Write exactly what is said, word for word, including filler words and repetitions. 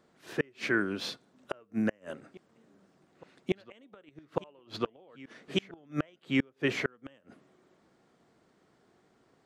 fishers of men. You know, anybody who follows the Lord, He will make you a fisher of men.